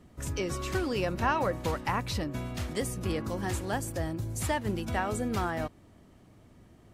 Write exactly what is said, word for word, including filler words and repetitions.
Is truly empowered for action. This vehicle has less than seventy thousand miles.